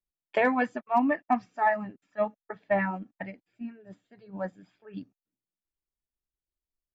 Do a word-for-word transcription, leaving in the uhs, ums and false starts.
There was a moment of silence so profound that it seemed the city was asleep.